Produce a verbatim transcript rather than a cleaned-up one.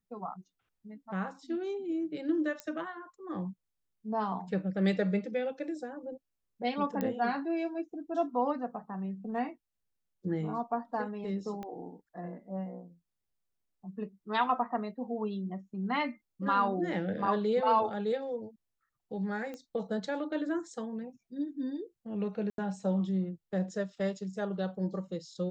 eu acho. Fácil e, e não deve ser barato, não. Não. Porque o apartamento é muito bem localizado, né? Bem muito localizado bem. E uma estrutura boa de apartamento, né? É, não é um apartamento... É, é, não é um apartamento ruim, assim, né? Mal, não, é, mal, ali, mal. ali é o, o mais importante é a localização, né? Uhum. A localização de perto do Cefete, ele se alugar para um professor,